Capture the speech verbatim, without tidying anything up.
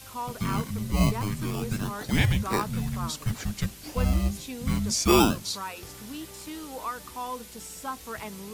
called out from the depths of his heart to God the Father. When we choose to follow Christ, we too are called to suffer and